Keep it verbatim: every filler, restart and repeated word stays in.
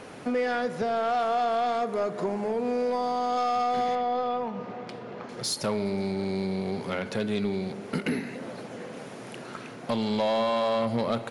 أثابكم الله. استووا اعتدلوا. الله أكبر.